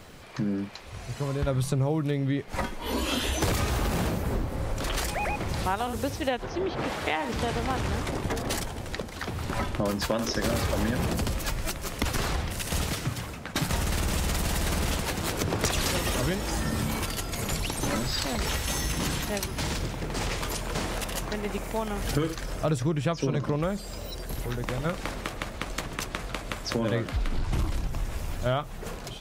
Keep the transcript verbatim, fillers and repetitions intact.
Hm. Dann können wir den ein bisschen holden irgendwie. Marlon, du bist wieder ziemlich gefährlich, der Mann, ne? neunundzwanziger ist bei mir. Hab ihn. Sehr gut. Wenn dir die Krone. Gut. Alles gut, ich hab so. schon eine Krone. Hol dir gerne. zweihundert. Ja.